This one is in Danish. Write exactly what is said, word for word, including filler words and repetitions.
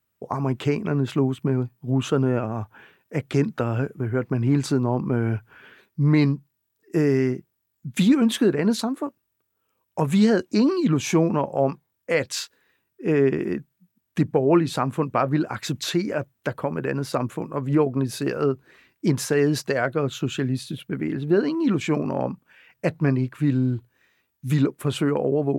hvor amerikanerne slogs med russerne, og agenter hørte man hele tiden om. Øh, men øh, vi ønskede et andet samfund, og vi havde ingen illusioner om, at øh, det borgerlige samfund bare ville acceptere, at der kom et andet samfund, og vi organiserede en stadig stærkere socialistisk bevægelse. Vi havde ingen illusioner om, at man ikke ville, ville forsøge at overvåge